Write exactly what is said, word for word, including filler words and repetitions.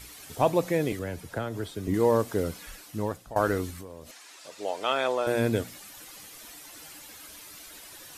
Republican. He ran for Congress in New York, uh, north part of, uh, of Long Island.